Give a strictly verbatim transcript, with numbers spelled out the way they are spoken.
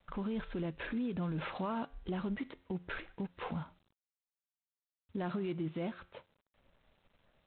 Courir sous la pluie et dans le froid la rebute au plus haut point. La rue est déserte.